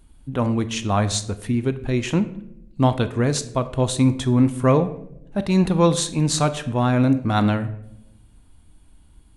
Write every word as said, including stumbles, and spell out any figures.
on which lies the fevered patient, not at rest but tossing to and fro, at intervals in such violent manner